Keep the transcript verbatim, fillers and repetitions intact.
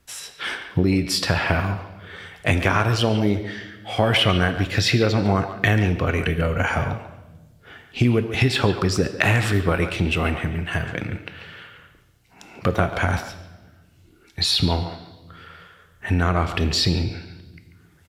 leads to hell. And God is only harsh on that because he doesn't want anybody to go to hell. He would, his hope is that everybody can join him in heaven. But that path is small and not often seen.